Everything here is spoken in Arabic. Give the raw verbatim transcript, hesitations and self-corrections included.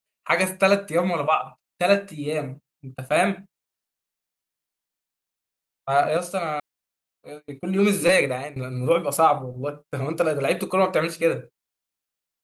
حجز ثلاث ايام ورا بعض، ثلاث ايام، انت فاهم؟ آه، يا اسطى انا كل يوم ازاي يا جدعان؟ الموضوع بيبقى صعب والله. هو انت لو لعيبه الكوره ما بتعملش كده.